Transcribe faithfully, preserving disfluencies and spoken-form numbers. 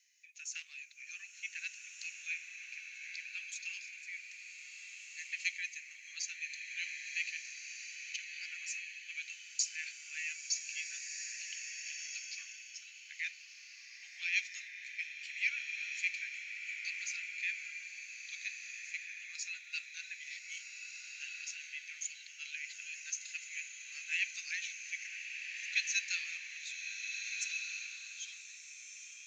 انت سبعة يطيروا في ثلاثة ابطال قدام يمكن ده مستوى خطير طبعا. لان فكرة ان هم مثلا يطيروا فكرة شغالة مثلا مرتبطة بسلاح معين بسكينة مطوة الكلام ده بشرط مثلا حاجات هو هيفضل كبير الفكرة دي يفضل مثلا كابر ان هو معتقد الفكرة دي مثلا لا ده اللي بيحميه ده اللي مثلا بيديله سلطة ده اللي بيخلي الناس تخاف منه هيفضل عايش في الفكرة دي. ممكن ستة يغيروا نفسهم